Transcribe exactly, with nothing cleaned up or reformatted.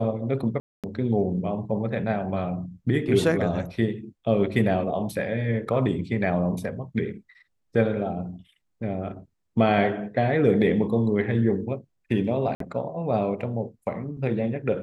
Ờ, nó cung cấp một cái nguồn mà ông không có thể nào mà biết Kiểm được soát được hả? là khi ờ, khi nào là ông sẽ có điện, khi nào là ông sẽ mất điện. Cho nên là ờ, mà cái lượng điện mà con người hay dùng á, thì nó lại có vào trong một khoảng thời gian nhất định.